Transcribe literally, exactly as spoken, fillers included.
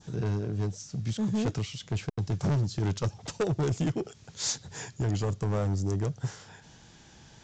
Więc biskup mhm. się troszeczkę świętej pamięci Ryczard pomylił, jak żartowałem z niego.